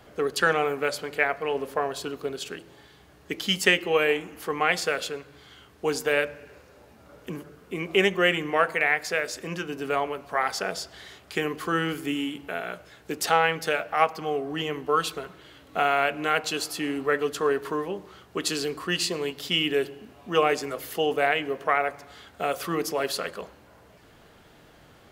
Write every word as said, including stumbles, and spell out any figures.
the return on investment capital of the pharmaceutical industry. The key takeaway from my session was that in, in integrating market access into the development process can improve the, uh, the time to optimal reimbursement, uh, not just to regulatory approval, which is increasingly key to realizing the full value of a product uh, through its life cycle.